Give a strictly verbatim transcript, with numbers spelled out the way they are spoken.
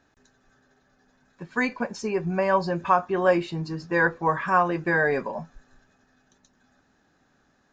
The frequency of males in populations is therefore highly variable.